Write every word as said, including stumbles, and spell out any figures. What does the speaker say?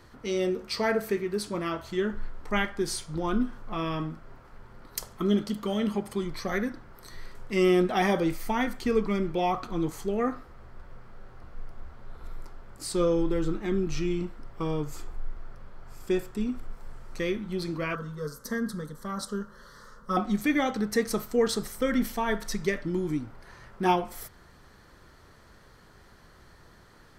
and try to figure this one out here. Practice one. Um, I'm going to keep going. Hopefully you tried it. And I have a five kilogram block on the floor. So there's an M G of fifty. Okay, using gravity as ten to make it faster. Um, you figure out that it takes a force of thirty-five to get moving. Now,